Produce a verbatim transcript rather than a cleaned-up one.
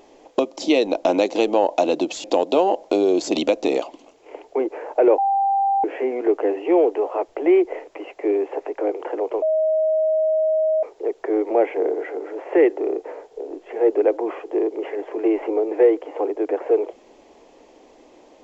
obtiennent un agrément à l'adoption tendant euh, célibataire. Oui, alors j'ai eu l'occasion de rappeler, puisque ça fait quand même très longtemps que moi je, je, je sais de, je dirais de la bouche de Michel Soulet et Simone Veil, qui sont les deux personnes qui